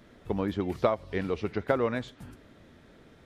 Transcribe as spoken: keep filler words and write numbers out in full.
como dice Gustav, en los ocho escalones.